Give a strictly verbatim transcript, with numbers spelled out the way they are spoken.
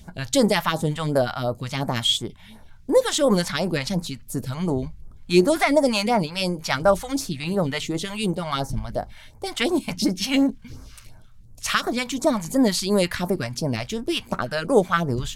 呃正在发生中的呃国家大事。那个时候我们的茶艺馆像紫藤庐也都在那个年代里面讲到风起云涌的学生运动啊什么的，但转眼之间茶好像就这样子，真的是因为咖啡馆进来就被打得落花流水。